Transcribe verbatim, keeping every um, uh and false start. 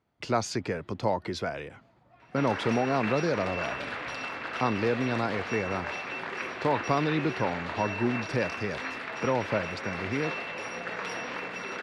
Klassiker på tak i Sverige, men också i många andra delar av världen. Anledningarna är flera. Takpannor i betong har god täthet, bra färgbeständighet